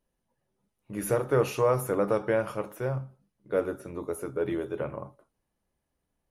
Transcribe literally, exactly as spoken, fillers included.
Gizarte osoa zelatapean jartzea?, galdetzen du kazetari beteranoak.